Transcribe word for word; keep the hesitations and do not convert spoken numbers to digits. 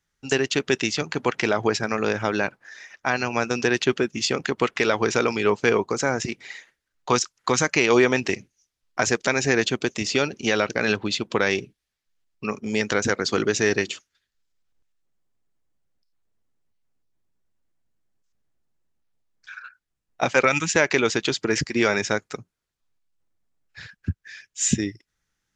un derecho de petición que porque la jueza no lo deja hablar. Ah, no, manda un derecho de petición que porque la jueza lo miró feo, cosas así. Cos- cosa que obviamente aceptan ese derecho de petición y alargan el juicio por ahí, ¿no? Mientras se resuelve ese derecho. Aferrándose a que los hechos prescriban, exacto. Sí.